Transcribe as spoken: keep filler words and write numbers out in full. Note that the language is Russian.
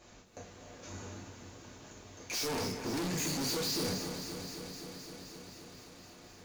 Джой, выключите совсем.